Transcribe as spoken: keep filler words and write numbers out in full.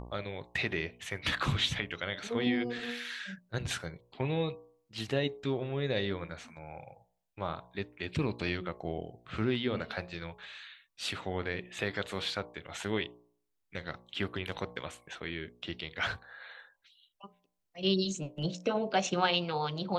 あの、手で選択をしたりとか、なんかそういう、なんですかね、この時代と思えないような、その、まあレ、レトロというか、こう、古いような感じの手法で生活をしたっていうのはすごい、なんか記憶に残ってますね、そういう経験が。いいですね。一昔前の日本